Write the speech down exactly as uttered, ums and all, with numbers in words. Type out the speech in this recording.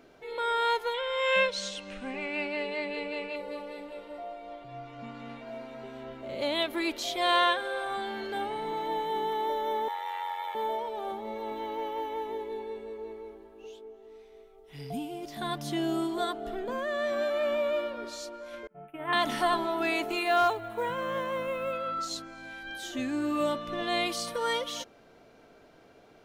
Mother's prayer, every child knows. Lead her to a place, guide her with your grace, to a place where she